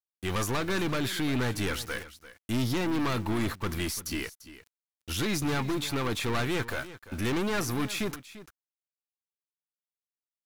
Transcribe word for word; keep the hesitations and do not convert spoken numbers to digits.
и возлагали большие надежды, и я не могу их подвести. Жизнь обычного человека для меня звучит